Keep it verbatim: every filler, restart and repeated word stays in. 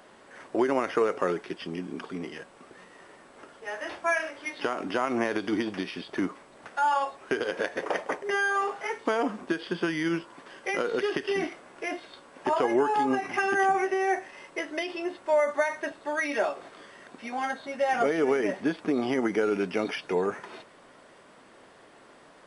Well, we don't want to show that part of the kitchen. You didn't clean it yet. Yeah, this part of the kitchen... John, John had to do his dishes, too. Oh. No, it's... Well, this is a used uh, a kitchen. A, it's it's all a working on that counter kitchen. Over there is makings for breakfast burritos. If you want to see that... Wait, wait. This thing here we got at a junk store.